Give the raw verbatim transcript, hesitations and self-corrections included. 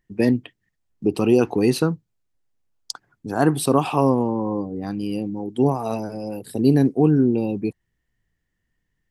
بان بطريقة كويسة. مش عارف بصراحة، يعني موضوع آه، خلينا نقول